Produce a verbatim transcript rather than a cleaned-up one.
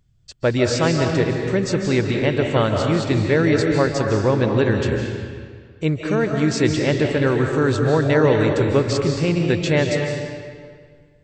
by the assignment to it principally of the antiphons used in various parts of the Roman liturgy. In current usage, antiphonor refers more narrowly to books containing the chants